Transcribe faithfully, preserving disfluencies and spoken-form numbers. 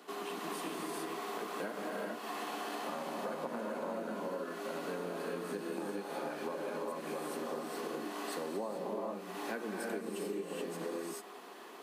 As you can see right there, um, right behind that one, or there was a fifty-fifty running along the other. So one, one, having this capability is